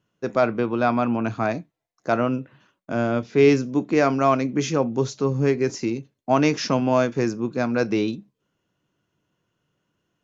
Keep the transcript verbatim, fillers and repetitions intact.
তে পারবে বলে আমার মনে হয়। কারণ আ ফেসবুকে আমরা অনেক বেশি অভ্যস্ত হয়ে গেছি। অনেক সময় ফেসবুকে আমরা দেই।